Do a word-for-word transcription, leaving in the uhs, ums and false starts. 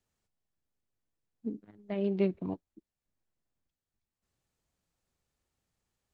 नहीं दे पाती।